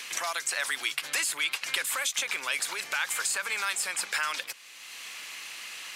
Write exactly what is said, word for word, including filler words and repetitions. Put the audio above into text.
products every week. This week, get fresh chicken legs with back for seventy-nine cents a pound.